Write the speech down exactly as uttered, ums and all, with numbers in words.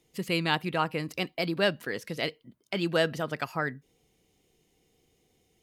to say Matthew Dawkins and Eddie Webb first, because Ed- Eddie Webb sounds like a hard